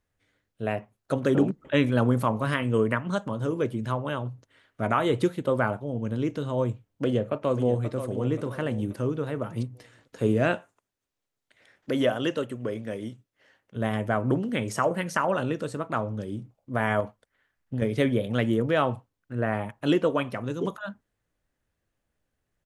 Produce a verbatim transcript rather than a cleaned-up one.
là công ty đúng. đúng Ê, là nguyên phòng có hai người nắm hết mọi thứ về truyền thông phải không? Và đó giờ trước khi tôi vào là có một mình analyst tôi thôi, bây giờ có tôi Bây giờ vô thì có tôi tôi phụ vô analyst phải tôi có khá là nhiều vô. thứ, tôi thấy vậy. Thì á, bây giờ analyst tôi chuẩn bị nghỉ là vào đúng ngày sáu tháng sáu là analyst tôi sẽ bắt đầu nghỉ vào. Nghỉ theo dạng là gì không biết không? Là analyst tôi quan trọng tới cái mức á,